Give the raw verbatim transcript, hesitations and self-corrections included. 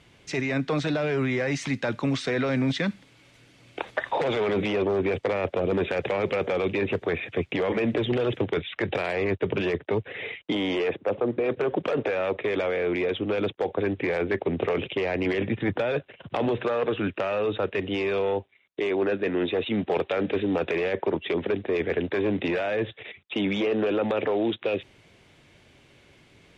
¿Sería entonces la veeduría distrital como ustedes lo denuncian? José, buenos días, buenos días para toda la mesa de trabajo y para toda la audiencia. Pues efectivamente es una de las propuestas que trae este proyecto y es bastante preocupante, dado que la veeduría es una de las pocas entidades de control que a nivel distrital ha mostrado resultados, ha tenido eh, unas denuncias importantes en materia de corrupción frente a diferentes entidades, si bien no es la más robusta.